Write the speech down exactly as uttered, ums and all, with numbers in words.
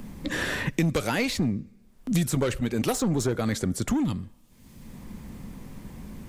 In Bereichen, wie zum Beispiel mit Entlassung, muss ja gar nichts damit zu tun haben.